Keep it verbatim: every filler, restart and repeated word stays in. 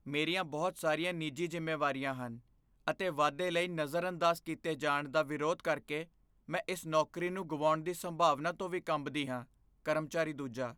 ਮੇਰੀਆਂ ਬਹੁਤ ਸਾਰੀਆਂ ਨਿੱਜੀ ਜ਼ਿੰਮੇਵਾਰੀਆਂ ਹਨ, ਅਤੇ ਵਾਧੇ ਲਈ ਨਜ਼ਰਅੰਦਾਜ਼ ਕੀਤੇ ਜਾਣ ਦਾ ਵਿਰੋਧ ਕਰਕੇ ਮੈਂ ਇਸ ਨੌਕਰੀ ਨੂੰ ਗੁਆਉਣ ਦੀ ਸੰਭਾਵਨਾ ਤੋਂ ਵੀ ਕੰਬਦੀ ਹਾਂ ਕਰਮਚਾਰੀ ਦੂਜਾ